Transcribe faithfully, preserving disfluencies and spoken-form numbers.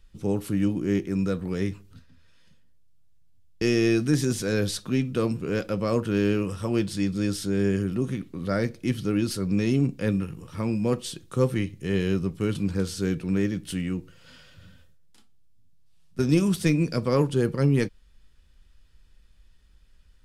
vote for you uh, in that way. Uh, this is a screen dump uh, about uh, how it, it is uh, looking like if there is a name and how much coffee uh, the person has uh, donated to you. The new thing about uh, Buy Me a